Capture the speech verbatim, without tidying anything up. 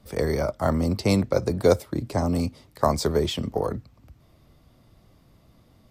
area are maintained by the Guthrie County Conservation Board.